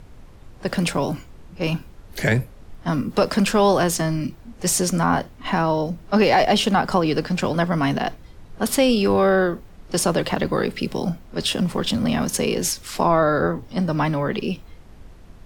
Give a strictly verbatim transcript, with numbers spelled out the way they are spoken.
the control. Okay. Okay. Um, but control as in, this is not how... Okay, I, I should not call you the control. Never mind that. Let's say you're this other category of people, which unfortunately I would say is far in the minority.